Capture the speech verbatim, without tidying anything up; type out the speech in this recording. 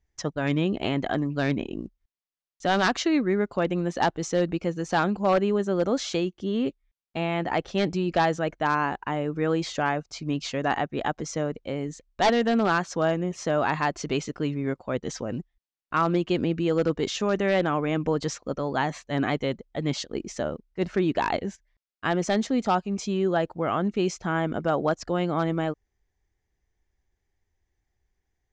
to learning and unlearning. So I'm actually re-recording this episode because the sound quality was a little shaky, and I can't do you guys like that. I really strive to make sure that every episode is better than the last one, so I had to basically re-record this one. I'll make it maybe a little bit shorter, and I'll ramble just a little less than I did initially, so good for you guys. I'm essentially talking to you like we're on FaceTime about what's going on in my life.